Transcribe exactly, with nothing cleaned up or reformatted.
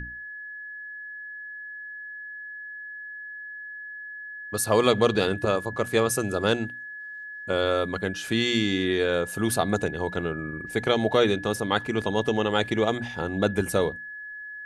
بس هقول لك برضه، يعني انت فكر فيها مثلا زمان، آه، ما كانش فيه آه، فلوس عامة. يعني هو كان الفكرة مقايضة، انت مثلا معاك كيلو طماطم وانا معاك كيلو قمح، هنبدل سوا.